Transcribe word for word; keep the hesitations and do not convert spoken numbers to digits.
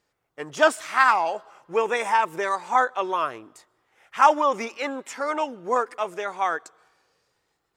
And just how will they have their heart aligned? How will the internal work of their heart